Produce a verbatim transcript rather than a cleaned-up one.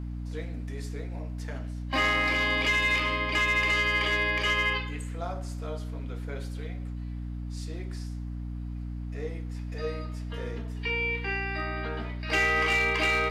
string, D string on tenth. E flat starts from the first string, six, eight, eight, eight.